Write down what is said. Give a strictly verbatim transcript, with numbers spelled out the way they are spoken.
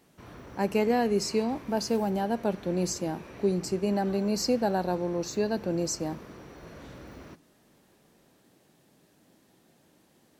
Aquella edició va ser guanyada per Tunísia, coincidint amb l'inici de la Revolució de Tunísia.